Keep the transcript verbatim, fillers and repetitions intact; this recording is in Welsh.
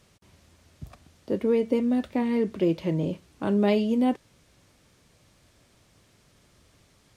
Dydw i ddim ar gael bryd hynny, ond mae un ar